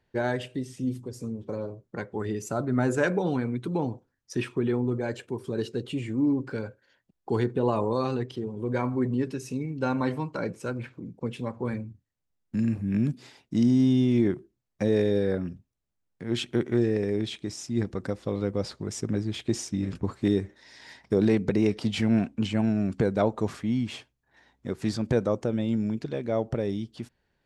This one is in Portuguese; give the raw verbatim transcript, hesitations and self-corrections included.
lugar específico, assim, para para correr, sabe? Mas é bom, é muito bom. Você escolher um lugar tipo Floresta da Tijuca, correr pela orla, que é um lugar bonito, assim, dá mais vontade, sabe? Tipo, continuar correndo. Uhum. E é, eu, es- eu, é, eu esqueci, rapaz, que eu ia falar um negócio com você, mas eu esqueci, porque eu lembrei aqui de um, de um pedal que eu fiz. Eu fiz um pedal também muito legal para ir,